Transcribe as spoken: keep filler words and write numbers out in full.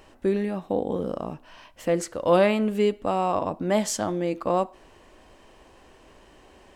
bølgehåret og falske øjenvipper og masser af make-up.